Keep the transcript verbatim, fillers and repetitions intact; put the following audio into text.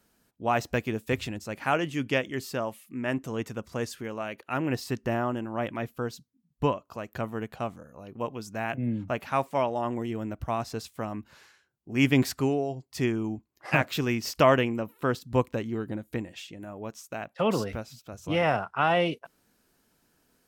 why speculative fiction? It's like, how did you get yourself mentally to the place where you're like, I'm going to sit down and write my first book, like cover to cover? Like, what was that? Mm. Like, how far along were you in the process from leaving school to actually starting the first book that you were going to finish? You know, what's that? Totally. Special, special yeah. I,